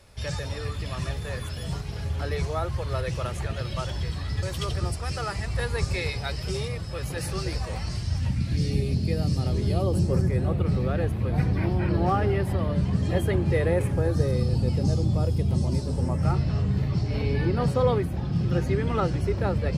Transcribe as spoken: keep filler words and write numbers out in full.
que ha tenido últimamente, este, al igual por la decoración del parque. Pues lo que nos cuenta la gente es de que aquí pues es único y quedan maravillados porque en otros lugares pues no, no hay eso, ese interés pues de, de tener un parque tan bonito como acá. Y, y no solo recibimos las visitas de aquí.